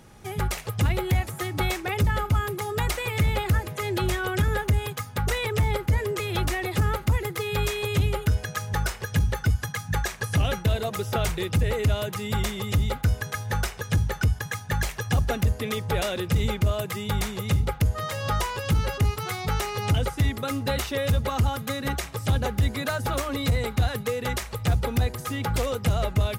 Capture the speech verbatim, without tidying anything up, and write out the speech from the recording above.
साडे तेरा जी अपन जितनी प्यार दी बाजी असी बंदे शेर बहादुर साडा जिगरा सोहणीए गाडर एप मैक्सिको दा